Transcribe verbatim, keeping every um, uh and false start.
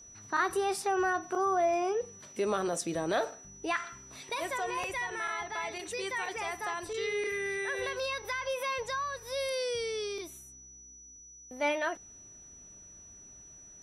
Wart ihr schon mal bowlen? Wir machen das wieder, ne? Ja. Bis, Bis zum nächsten Mal bei den Spielzeugtestern. Tschüss. Und Flammi und Sabi sind so süß. Wenn euch